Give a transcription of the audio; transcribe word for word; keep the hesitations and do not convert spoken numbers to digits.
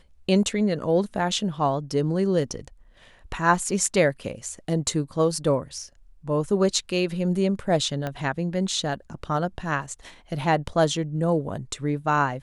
entering an old-fashioned hall dimly lighted, past a staircase and two closed doors, both of which gave him the impression of having been shut upon a past it had pleasured no one to revive